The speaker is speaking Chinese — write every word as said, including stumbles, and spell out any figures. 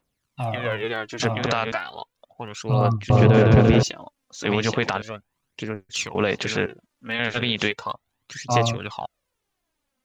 有点有点就是不大敢了，或者说就觉得有点危险了，所以我就会打这种这种球类，就是没人跟你对抗，就是接球就好。